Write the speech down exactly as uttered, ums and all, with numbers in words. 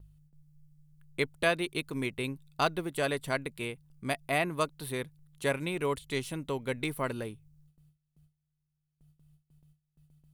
ਇਪਟਾ ਦੀ ਇਕ ਮੀਟਿੰਗ ਅੱਧ ਵਿਚਾਲੇ ਛੱਡ ਕੇ ਮੈਂ ਐਨ ਵਕਤ ਸਿਰ ਚਰਨੀ ਰੋਡ ਸਟੇਸ਼ਨ ਤੋਂ ਗੱਡੀ ਫੜ ਲਈ.